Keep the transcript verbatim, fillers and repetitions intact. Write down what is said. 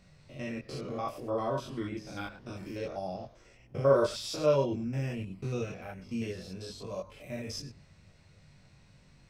and it took about four hours to read, and I didn't read it all. There are so many good ideas in this book, and it's